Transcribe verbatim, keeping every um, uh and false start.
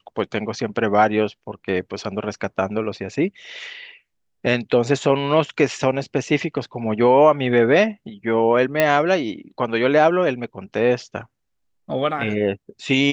pues tengo siempre varios porque pues ando rescatándolos y así. Entonces son unos que son específicos, como yo a mi bebé, y yo, él me habla y cuando yo le hablo, él me contesta. Órale. Eh, sí,